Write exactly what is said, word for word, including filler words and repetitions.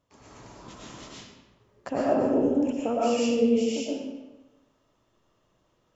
как пропавшие вещи.